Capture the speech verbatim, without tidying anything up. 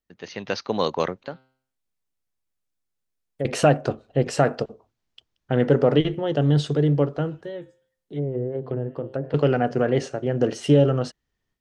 ¿Te sientas cómodo, correcto? Exacto, exacto. A mi propio ritmo y también súper importante eh, con el contacto con la naturaleza, viendo el cielo, no sé.